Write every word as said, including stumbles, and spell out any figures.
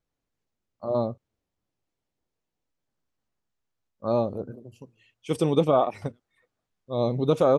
اه اه شفت المدافع اه المدافع